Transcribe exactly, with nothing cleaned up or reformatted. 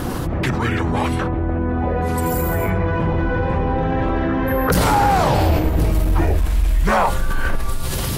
Get ready to run.